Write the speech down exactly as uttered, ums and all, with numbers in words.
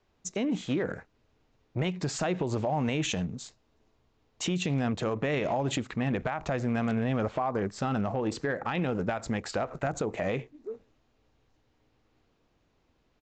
It's in here. Make disciples of all nations, teaching them to obey all that you've commanded, baptizing them in the name of the Father, the Son, and the Holy Spirit. I know that that's mixed up, but that's okay.